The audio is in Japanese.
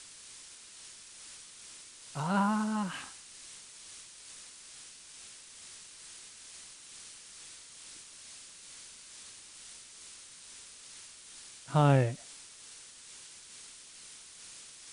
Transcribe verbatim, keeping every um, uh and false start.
ああ、はい。